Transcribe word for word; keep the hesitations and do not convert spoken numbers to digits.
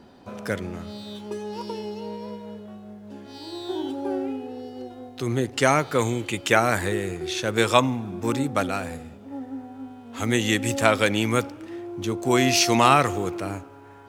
करना। तुम्हें क्या कहूँ कि क्या है, शब गम बुरी बला है। हमें ये भी था गनीमत जो कोई शुमार होता,